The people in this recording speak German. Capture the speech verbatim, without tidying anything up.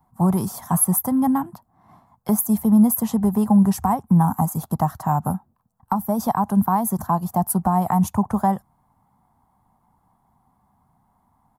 Wurde ich Rassistin genannt? Ist die feministische Bewegung gespaltener, als ich gedacht habe? Auf welche Art und Weise trage ich dazu bei, ein strukturell